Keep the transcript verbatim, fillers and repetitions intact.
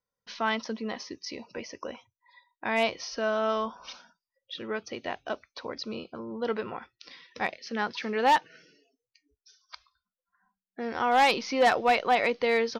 find something that suits you, basically. Alright, so should rotate that up towards me a little bit more. Alright, so now let's render that. And alright, you see that white light right there is a